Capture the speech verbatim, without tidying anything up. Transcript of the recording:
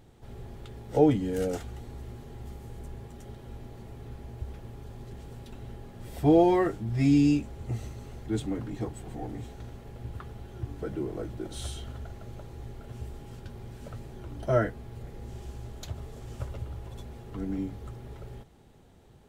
Oh yeah. For the, this might be helpful for me if I do it like this. All right. Let me